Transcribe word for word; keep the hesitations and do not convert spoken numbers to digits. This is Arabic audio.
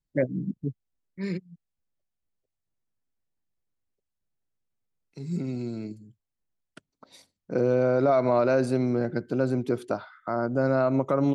مم. أه لا، ما لازم كانت لازم تفتح. ده انا اما كان